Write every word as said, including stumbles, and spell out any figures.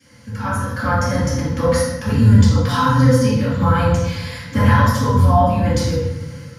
Positive content and books that put you into a positive state of mind that helps to evolve you into